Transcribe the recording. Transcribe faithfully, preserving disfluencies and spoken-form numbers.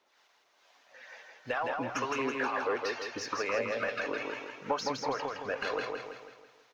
Now, now I'm fully recovered, physically and mentally. Most important, mentally.